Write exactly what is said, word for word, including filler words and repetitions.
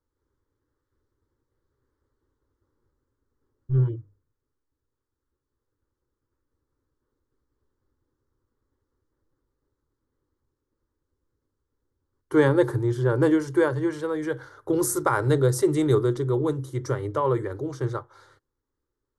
嗯对啊，那肯定是这样，那就是对啊，它就是相当于是公司把那个现金流的这个问题转移到了员工身上。